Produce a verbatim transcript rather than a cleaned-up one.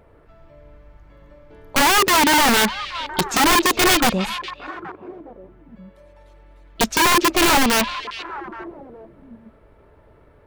泳いでいるのは一文字卵です。一文字卵は